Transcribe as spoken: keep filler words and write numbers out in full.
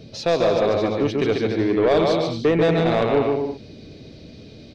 Sodes a les indústries individuals venen en algun